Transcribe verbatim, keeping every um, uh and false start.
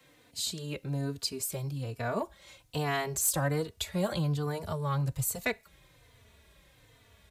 She moved to San Diego and started trail angeling along the Pacific